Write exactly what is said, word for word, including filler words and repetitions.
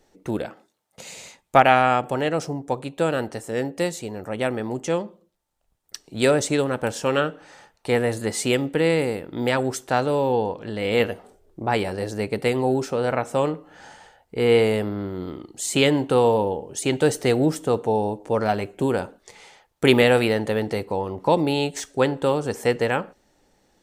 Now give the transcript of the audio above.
lectura. Para poneros un poquito en antecedentes, sin enrollarme mucho, yo he sido una persona que desde siempre me ha gustado leer. Vaya, desde que tengo uso de razón, eh, siento, siento este gusto por, por la lectura. Primero, evidentemente, con cómics, cuentos, etcétera.